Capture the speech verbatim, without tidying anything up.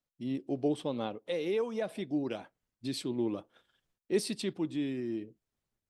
e o Bolsonaro. É eu e a figura, disse o Lula. Esse tipo de